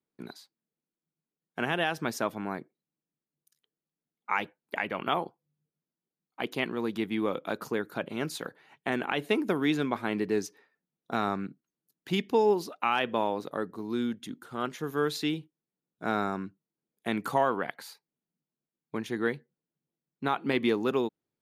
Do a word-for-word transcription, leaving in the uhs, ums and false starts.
in this? And I had to ask myself, I'm like, I I don't know. I can't really give you a, a clear-cut answer. And I think the reason behind it is um, people's eyeballs are glued to controversy um, and car wrecks. Wouldn't you agree? Not maybe a little